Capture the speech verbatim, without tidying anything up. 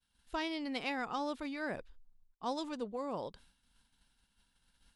Find it in the air all over Europe, all over the world.